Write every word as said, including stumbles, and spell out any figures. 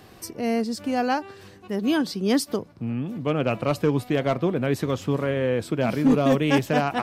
zizkidala, desnion sinestu. Mm, bueno, eta traste guztiak hartu, lehendabiziko zure, zure harridura hori zera